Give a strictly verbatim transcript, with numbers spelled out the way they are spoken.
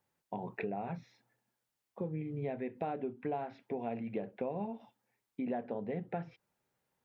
En classe, comme il n'y avait pas de place pour Alligator, il attendait patiemment.